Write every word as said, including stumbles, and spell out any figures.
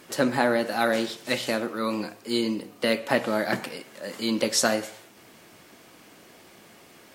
Tymheredd ar ei uchel rhwng un deg pedwar ac un deg saith.